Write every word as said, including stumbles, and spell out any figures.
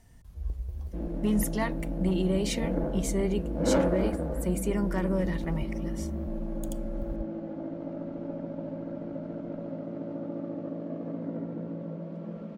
Vince Clarke de Erasure y Cedric Gervais se hicieron cargo de las remezclas.